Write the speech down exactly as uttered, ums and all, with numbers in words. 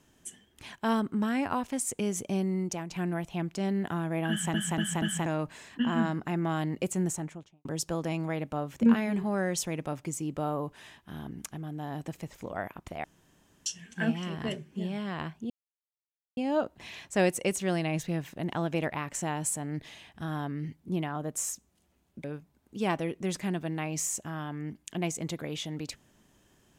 Um, my office is in downtown Northampton, uh, right on Sen Sen Sen Sen. So um, I'm on, it's in the Central Chambers building, right above the mm-hmm. Iron Horse, right above Gazebo. Um, I'm on the, the fifth floor up there. Okay, yeah, good. Yeah. yeah. yeah. Yep. So it's, it's really nice. We have an elevator access and, um, you know, that's, yeah, there, there's kind of a nice, um, a nice integration between